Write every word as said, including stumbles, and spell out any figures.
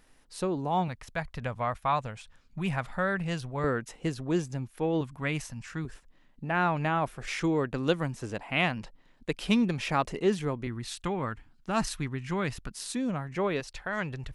so long expected of our fathers. We have heard his words, his wisdom full of grace and truth. Now, now, for sure, deliverance is at hand. The kingdom shall to Israel be restored. Thus we rejoice, but soon our joy is turned into